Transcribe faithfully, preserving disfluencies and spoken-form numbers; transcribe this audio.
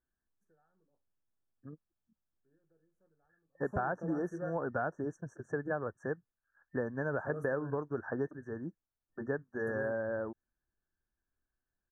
للعالم الاخر، مم. بيقدر يوصل للعالم الاخر ابعت لي وطبعا في بقى. اسمه، ابعت لي اسم السلسله دي على الواتساب، لان انا بحب خلاص قوي تمام. برضو الحاجات اللي زي دي بجد. تمام. آه،